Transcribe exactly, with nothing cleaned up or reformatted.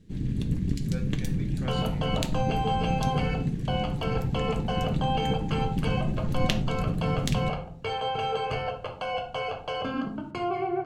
But can we trust you?